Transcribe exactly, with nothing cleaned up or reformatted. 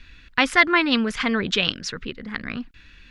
I said my name was Henry James, repeated Henry.